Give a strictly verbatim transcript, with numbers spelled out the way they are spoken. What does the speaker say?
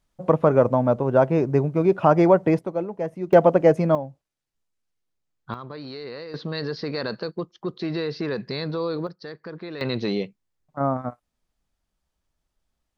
Prefer करता हूँ मैं तो जाके देखूं, क्योंकि खा के एक बार टेस्ट तो कर लूं कैसी हो, क्या पता कैसी ना हो। हाँ भाई, ये है इसमें जैसे क्या रहता है, कुछ कुछ चीजें ऐसी रहती हैं जो एक बार चेक करके लेनी चाहिए। हाँ हाँ।